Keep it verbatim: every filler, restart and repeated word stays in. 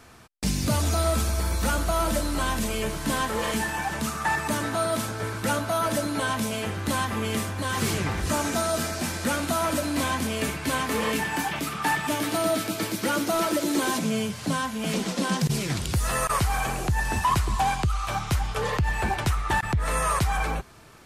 Rumble, rumble in my head, my head. Rumble, rumble in my head, my head, my head. Rumble, rumble in my head, my head. Rumble, rumble in my head, my head, my head.